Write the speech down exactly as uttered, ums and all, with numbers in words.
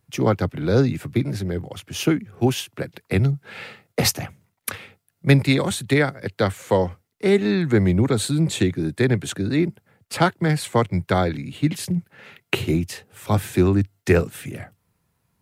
tur, der blev lavet i forbindelse med vores besøg hos blandt andet Asta. Men det er også der, at der for elleve minutter siden tjekkede denne besked ind. Tak, Mads, for den dejlige hilsen. Kate fra Philadelphia.